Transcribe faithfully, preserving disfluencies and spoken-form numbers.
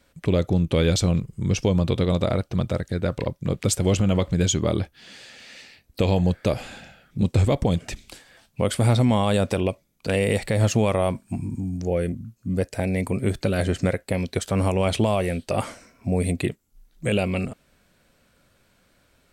tulee kuntoon ja se on myös voimantuoton kannalta äärettömän tärkeää. No, tästä voisi mennä vaikka miten syvälle tuohon, mutta, mutta hyvä pointti. Voiko vähän samaa ajatella, ei ehkä ihan suoraan voi vetää niin kuin yhtäläisyysmerkkejä, mutta jos on haluaisi laajentaa muihinkin elämän